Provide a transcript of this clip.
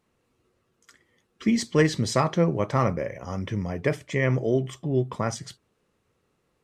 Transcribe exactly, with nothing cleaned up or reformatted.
Please place Misato Watanabe onto my Def Jam Old School Classics.